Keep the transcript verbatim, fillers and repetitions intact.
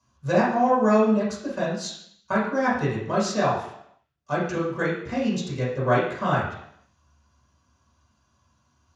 That ar row next the fence, I grafted it myself. I took great pains to get the right kind.